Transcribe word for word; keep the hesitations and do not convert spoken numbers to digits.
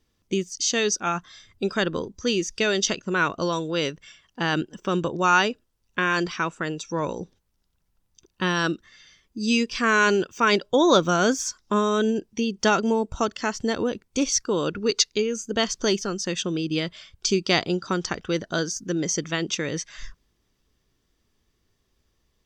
These shows are incredible. Please go and check them out along with um, Fun But Why and How Friends Roll. Um, you can find all of us on the Darkmoor Podcast Network Discord, which is the best place on social media to get in contact with us, the misadventurers.